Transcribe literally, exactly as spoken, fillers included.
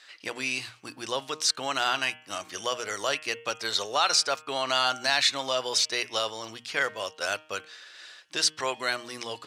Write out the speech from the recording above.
Yeah, we, we, we love what's going on. I don't know if you love it or like it, but there's a lot of stuff going on, national level, state level, and we care about that. But this program, Lean Local